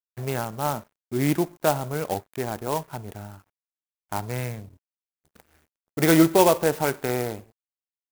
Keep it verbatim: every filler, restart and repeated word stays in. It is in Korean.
말미암아 의롭다함을 얻게 하려 함이라. 아멘. 우리가 율법 앞에 설 때